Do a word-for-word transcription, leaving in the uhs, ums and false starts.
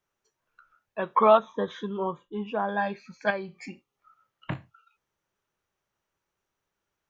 a cross-section of Israelite society.